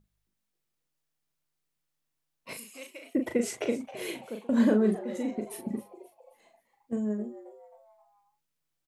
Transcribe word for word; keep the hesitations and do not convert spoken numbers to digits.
確かに。言葉は難しいですね。うん。